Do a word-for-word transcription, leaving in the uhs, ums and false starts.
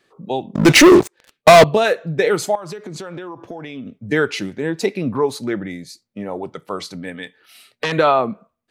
well, the truth. Uh, but as far as they're concerned, they're reporting their truth. They're taking gross liberties, you know, with the First Amendment. And um,